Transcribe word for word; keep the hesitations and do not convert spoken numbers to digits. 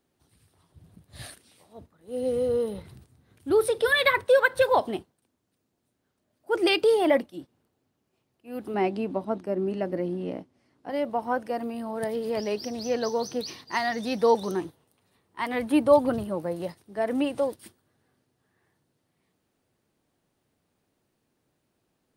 Lucy क्यों नहीं डांटती हो बच्चे को अपने? खुद लेटी है लड़की। क्यूट मैगी, बहुत गर्मी लग रही है। अरे बहुत गर्मी हो रही है, लेकिन ये लोगों की एनर्जी दो गुना एनर्जी दो गुनी हो गई है। गर्मी तो